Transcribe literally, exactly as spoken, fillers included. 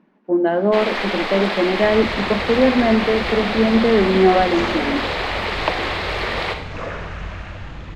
fundador, secretario general y posteriormente presidente de Unió Valenciana.